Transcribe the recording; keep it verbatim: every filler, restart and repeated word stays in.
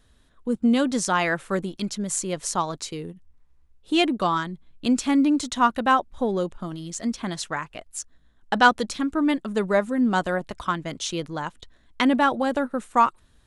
with no desire for the intimacy of solitude. He had gone, intending to talk about polo ponies and tennis rackets, about the temperament of the Reverend Mother at the convent she had left, and about whether her frock